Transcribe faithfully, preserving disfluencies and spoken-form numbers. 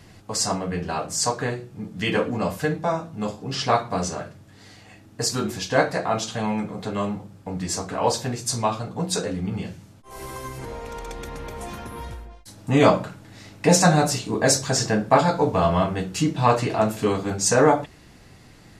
Osama bin Ladens Socke weder unauffindbar noch unschlagbar sei. Es würden verstärkte Anstrengungen unternommen, um die Socke ausfindig zu machen und zu eliminieren. New York. Gestern hat sich U S-Präsident Barack Obama mit Tea Party-Anführerin Sarah